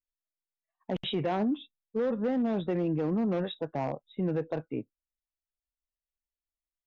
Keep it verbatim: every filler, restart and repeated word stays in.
Així doncs, l'orde no esdevingué un honor estatal, sinó de partit.